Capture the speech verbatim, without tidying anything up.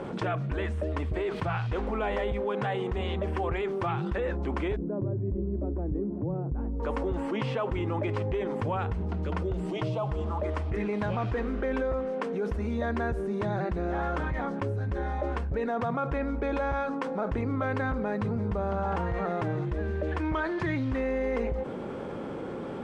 God bless ni favor ekula yayiwe na ine ni forever hey, together babiri bakanemvwa kakumfisha winonge tidemvwa kakumfisha winonge tideli na mapembelo yosiana siana bena ba mapembela mabimba na manyumba manjine